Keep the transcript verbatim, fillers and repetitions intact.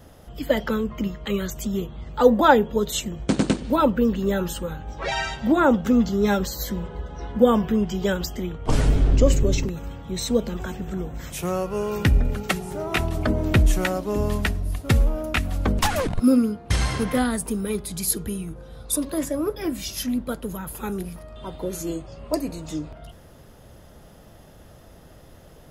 If I count three and you are still here, I'll go and report you. Go and bring the yams one. Go and bring the yams two. Go and bring the yams three. Just watch me. You see what I'm capable of. Trouble. Trouble. Mommy, your dad has the mind to disobey you. Sometimes I wonder if it's truly part of our family. Akozie, what did you do?